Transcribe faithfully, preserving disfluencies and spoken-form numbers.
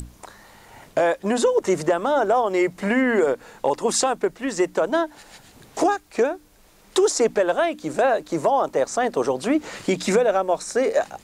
Euh, nous autres, évidemment, là, on est plus... Euh, on trouve ça un peu plus étonnant, quoique tous ces pèlerins qui, veulent, qui vont en Terre Sainte aujourd'hui et qui veulent ramorcer,